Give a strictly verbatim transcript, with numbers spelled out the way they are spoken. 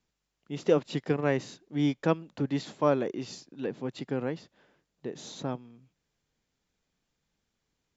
instead of chicken rice we come to this far like is like for chicken rice that's some